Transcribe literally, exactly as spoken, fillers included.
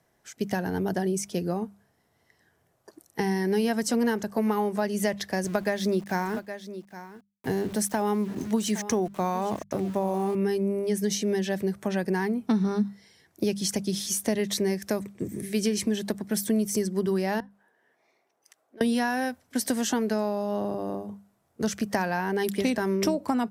szpitala na Madalińskiego. No i ja wyciągnęłam taką małą walizeczkę z bagażnika. bagażnika. Dostałam buzi w czółko, bo my nie znosimy rzewnych pożegnań. Mhm. Jakichś takich histerycznych. To wiedzieliśmy, że to po prostu nic nie zbuduje. No i ja po prostu wyszłam do, do szpitala. Najpierw Czyli tam... czółko na